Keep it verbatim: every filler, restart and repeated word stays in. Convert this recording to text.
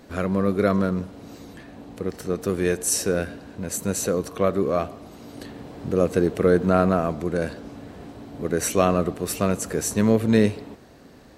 Harmonogramem proto tato věc nesnese odkladu a byla tedy projednána a bude odeslána do Poslanecké sněmovny.